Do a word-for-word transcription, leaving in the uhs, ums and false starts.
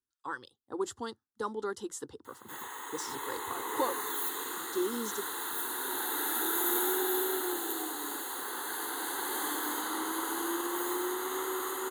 army, at which point Dumbledore takes the paper from him. This is a great part. Quote, gazed at...